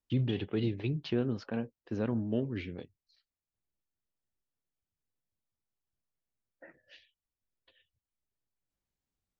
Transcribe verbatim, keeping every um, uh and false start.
Bíblia, depois de vinte anos, os caras fizeram um monge, velho.